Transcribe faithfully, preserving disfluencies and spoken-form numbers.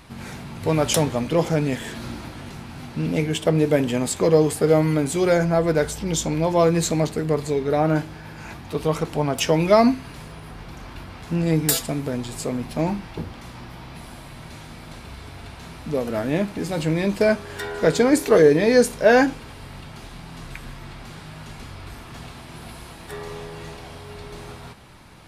Ponaciągam trochę, niech, niech już tam nie będzie. No skoro ustawiamy menzurę, nawet jak struny są nowe, ale nie są aż tak bardzo ograne, to trochę ponaciągam. Niech już tam będzie, co mi to? Dobra, nie? Jest naciągnięte. Słuchajcie, no i stroje, nie? Jest E.